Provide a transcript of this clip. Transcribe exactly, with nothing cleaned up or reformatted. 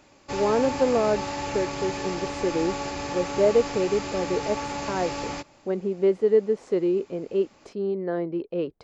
One of the large churches in the city was dedicated by the ex-Kaiser when he visited the city in eighteen ninety-eight.